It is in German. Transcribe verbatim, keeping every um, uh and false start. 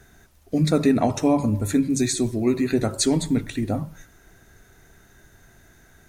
Unter den Autoren befinden sich sowohl die Redaktionsmitglieder